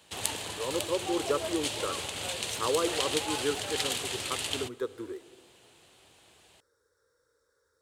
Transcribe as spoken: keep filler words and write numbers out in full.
রণথম্বর জাতীয় উদ্যান Sawai Madhopur rail station থেকে সাত কিলোমিটার দূরে।